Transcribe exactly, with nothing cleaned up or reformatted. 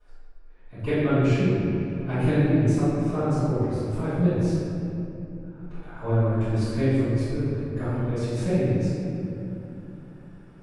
Get my machine. I can be in some advanced quarters in five minutes. But how am I to escape from this building? God bless you, Thales.